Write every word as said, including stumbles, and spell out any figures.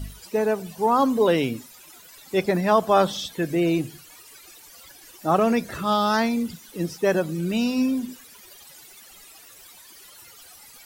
instead of grumbling. It can help us to be not only kind instead of mean,